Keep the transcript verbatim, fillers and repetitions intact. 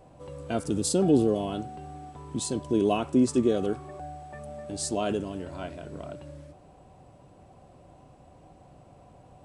After the cymbals are on, you simply lock these together and slide it on your hi-hat rod.